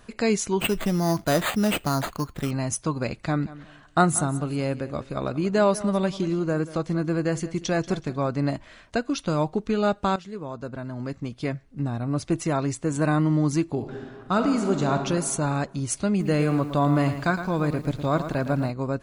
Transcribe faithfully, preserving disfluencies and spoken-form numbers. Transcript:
I slušat ćemo pesme španskog trinaestog veka. Ansambl je Begofio La Vida osnovala hiljadu devetsto devedeset četvrte. godine, tako što je okupila pažljivo odabrane umetnike, naravno specijaliste za ranu muziku, ali izvođače sa istom idejom o tome kako ovaj repertoar treba negovati